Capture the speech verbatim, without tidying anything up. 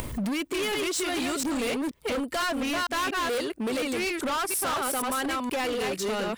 द्वितीय विश्व युद्ध में उनका वीरता के लेल मिलिट्री क्रॉस सँ सम्मानित कयल गेल छल।